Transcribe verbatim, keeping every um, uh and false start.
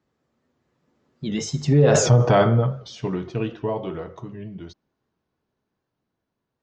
Il est situé à Sainte-Anne, sur le territoire de la commune de Sainte-Anne.